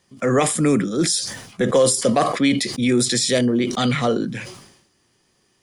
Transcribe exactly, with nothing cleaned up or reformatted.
rough noodles because the buckwheat used is generally unhulled.